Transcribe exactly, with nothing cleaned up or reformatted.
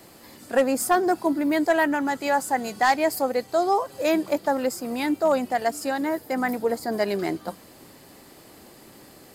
revisando el cumplimiento de las normativas sanitarias, sobre todo en establecimientos o instalaciones de manipulación de alimentos.